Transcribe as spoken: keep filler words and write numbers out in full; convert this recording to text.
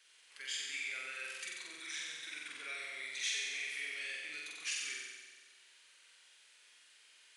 pierwszej ligi, ale tylko drużyny, które tu grają i dzisiaj my wiemy, ile to kosztuje.